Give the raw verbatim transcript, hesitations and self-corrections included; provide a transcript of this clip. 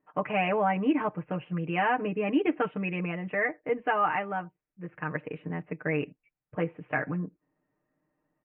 Okay, well, I need help with social media. Maybe I need a social media manager. And so I love this conversation. That's a great place to start when